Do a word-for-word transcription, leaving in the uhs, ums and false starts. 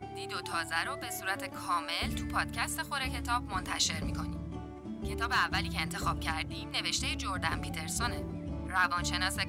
دید و تازه رو به صورت کامل تو پادکست خوره کتاب منتشر میکنیم. کتاب اولی که انتخاب کردیم نوشته جردن پیترسونه، روانشناس